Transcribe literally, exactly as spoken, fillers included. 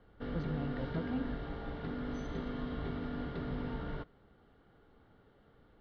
Was your man good looking?